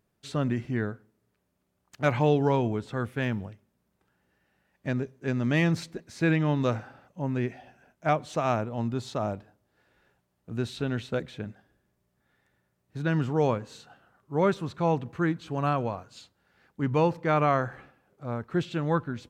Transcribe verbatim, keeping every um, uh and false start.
Sunday here. That whole row was her family. And the, and the man st- sitting on the on the outside, on this side of this center section, his name is Royce. Royce was called to preach when I was. We both got our uh, Christian Workers